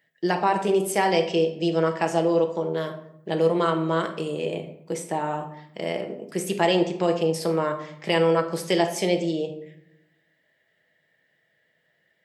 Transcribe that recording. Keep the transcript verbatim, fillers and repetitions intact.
La parte iniziale è che vivono a casa loro con la loro mamma e questa ehm, questi parenti poi che insomma creano una costellazione di